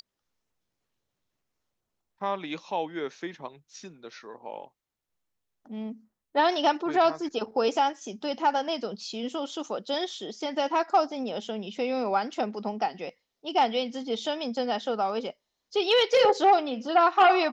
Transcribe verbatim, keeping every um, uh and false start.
他离皓月非常近的时候，嗯，然后你看，不知道对他自己回想起对他的那种情愫是否真实。现在他靠近你的时候，你却拥有完全不同感觉，你感觉你自己生命正在受到威胁。就因为这个时候，你知道皓月